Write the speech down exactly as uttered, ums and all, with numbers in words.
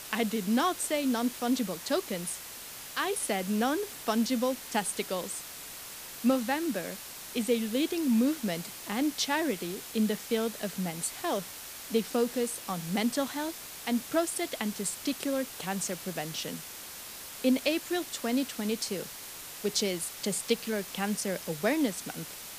I did not say non-fungible tokens. I said non-fungible testicles. Movember is a leading movement and charity in the field of men's health. They focus on mental health and prostate and testicular cancer prevention. In April twenty twenty-two, which is Testicular Cancer Awareness Month,